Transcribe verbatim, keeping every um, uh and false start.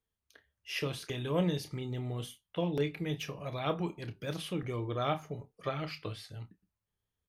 Šios kelionės minimos to laikmečio arabų ir persų geografų raštuose.